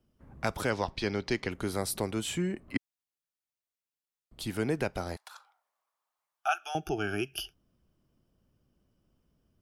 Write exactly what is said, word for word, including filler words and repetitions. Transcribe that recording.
Après avoir pianoté quelques instants dessus, il... qui venait d'apparaître. Alban pour Eric.